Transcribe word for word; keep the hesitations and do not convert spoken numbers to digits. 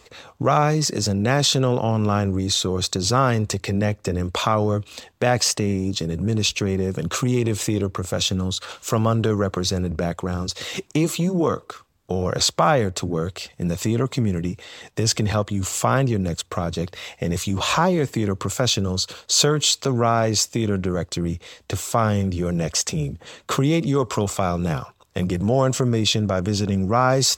RISE is a national online resource designed to connect and empower backstage and administrative and creative theater professionals from underrepresented backgrounds. If you work or aspire to work in the theater community, this can help you find your next project. And if you hire theater professionals, search the RISE Theater Directory to find your next team. Create your profile now and get more information by visiting rise